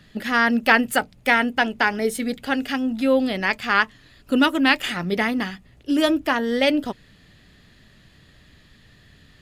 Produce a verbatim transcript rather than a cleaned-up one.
การการจัดการต่างๆในชีวิตค่อนข้างยุ่งเนี่ยนะคะคุณพ่อคุณแม่ขาไม่ได้นะเรื่องการเล่นของ